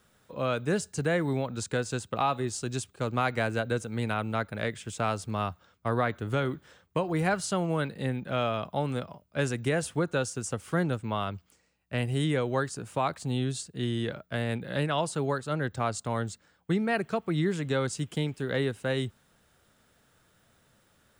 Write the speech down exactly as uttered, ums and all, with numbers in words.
Uh, this today we won't discuss this, but obviously just because my guy's out doesn't mean I'm not going to exercise my, my right to vote. But we have someone in uh, on the as a guest with us that's a friend of mine, and he uh, works at Fox News. He uh, and and also works under Todd Starnes. We met a couple years ago as he came through A F A.